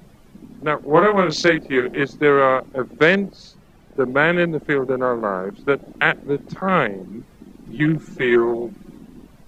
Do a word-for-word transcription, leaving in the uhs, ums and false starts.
Now, what I want to say to you is there are events, the man in the field in our lives, that at the time you feel